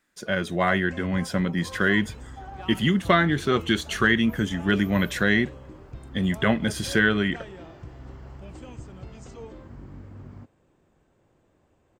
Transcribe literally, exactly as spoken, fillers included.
as why you're doing some of these trades. If you find yourself just trading because you really want to trade and you don't necessarily